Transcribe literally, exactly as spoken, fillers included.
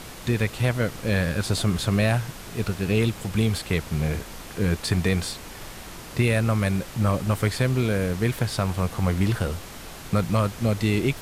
det der kan være, øh, altså som, som er et reelt problemskabende øh, tendens, det er, når man, når, når for eksempel øh, velfærdssamfundet kommer i vildhed. Når, når, når det ikke